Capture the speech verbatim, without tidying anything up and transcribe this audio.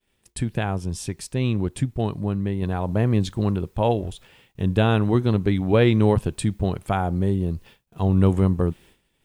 two thousand sixteen with two point one million Alabamians going to the polls. And, Don, we're going to be way north of two point five million on November